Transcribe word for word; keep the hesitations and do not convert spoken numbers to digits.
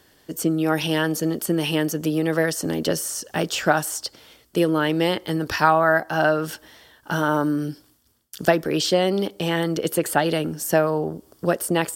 It's in your hands and it's in the hands of the universe. And I just, I trust the alignment and the power of um, vibration, and it's exciting. So what's next